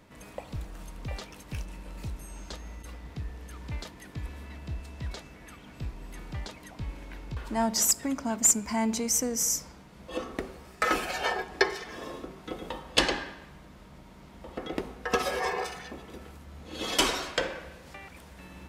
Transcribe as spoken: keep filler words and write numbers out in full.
Now just sprinkle over some pan juices.